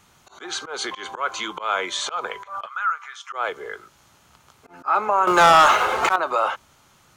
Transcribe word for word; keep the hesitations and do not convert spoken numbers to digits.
This message is brought to you by Sonic, America's Drive-In. I'm on uh, kind of a